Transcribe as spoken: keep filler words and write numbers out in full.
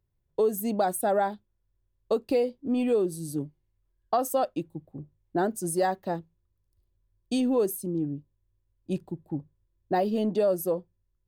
ozi gbasara oke mmiri ozuzo, ọsọ ikuku na ntụziaka, ihu osimiri, ikuku na ihe ndị ọzọ.